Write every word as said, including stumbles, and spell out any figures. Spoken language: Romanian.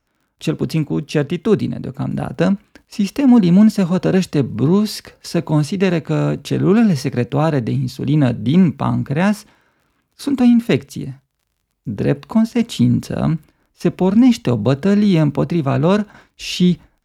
cel puțin cu certitudine deocamdată, sistemul imun se hotărăște brusc să considere că celulele secretoare de insulină din pancreas sunt o infecție. Drept consecință, se pornește o bătălie împotriva lor și